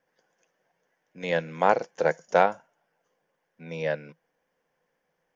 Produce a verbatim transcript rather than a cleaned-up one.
Ni en mar tractar, ni en